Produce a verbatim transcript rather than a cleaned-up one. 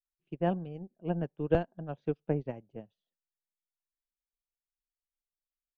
fidelment la natura en els seus paisatges.